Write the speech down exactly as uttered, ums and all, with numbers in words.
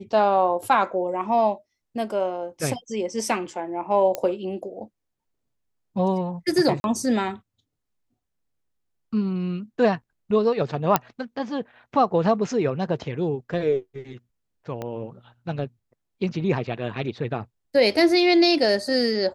到法国，然后那个车子也是上船，然后回英国。哦，是这种方式吗？嗯，对啊，如果说有船的话，那但是法国它不是有那个铁路可以走那个英吉利海峡的海底隧道？对，但是因为那个是